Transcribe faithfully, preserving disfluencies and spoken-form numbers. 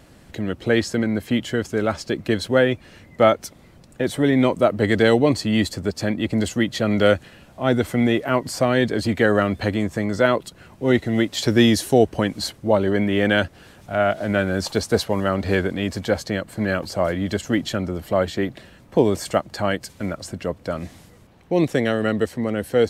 You can replace them in the future if the elastic gives way, but it's really not that big a deal. Once you're used to the tent, you can just reach under either from the outside as you go around pegging things out, or you can reach to these four points while you're in the inner, uh, and then there's just this one around here that needs adjusting up from the outside. You just reach under the fly sheet, pull the strap tight, and that's the job done. One thing I remember from when I first